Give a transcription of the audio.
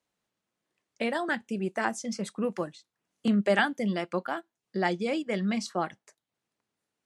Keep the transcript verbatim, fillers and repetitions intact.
Era una activitat sense escrúpols, imperant en l'època la llei del més fort.